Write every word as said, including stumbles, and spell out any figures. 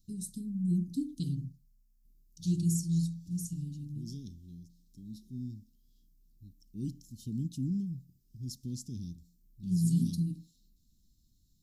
Eu estou muito bem. Diga-se de passagem. Pois é, já estamos com oito, somente uma resposta errada. Nós Exato.